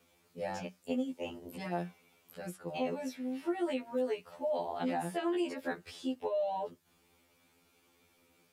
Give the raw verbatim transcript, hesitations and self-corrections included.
yeah. did anything. Yeah, it was cool. It was really, really cool. I yeah. mean, so many different people